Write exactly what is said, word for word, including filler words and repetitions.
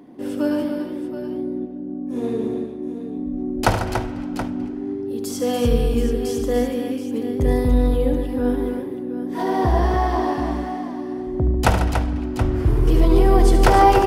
You'd say you'd stay, but then you'd run. Giving you what you pay.